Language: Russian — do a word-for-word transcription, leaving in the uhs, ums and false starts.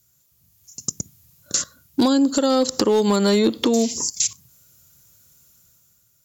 майнкрафт рома на ютуб